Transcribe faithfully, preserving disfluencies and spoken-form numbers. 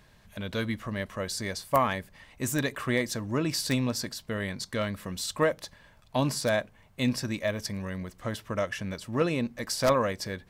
in Adobe Premiere Pro C S five is that it creates a really seamless experience going from script on set into the editing room with post-production that's really accelerated